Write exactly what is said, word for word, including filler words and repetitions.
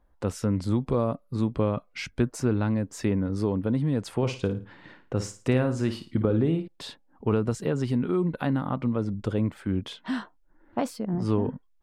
Das sind super, super spitze, lange Zähne. So, und wenn ich mir jetzt vorstelle, dass der sich überlegt oder dass er sich in irgendeiner Art und Weise bedrängt fühlt. Weißt du ja nicht. So,